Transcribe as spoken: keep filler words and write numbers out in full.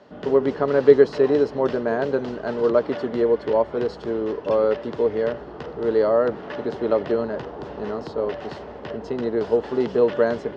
We're becoming a bigger city, there's more demand, and, and we're lucky to be able to offer this to uh, people here. We really are, because we love doing it, you know, so just continue to hopefully build brands that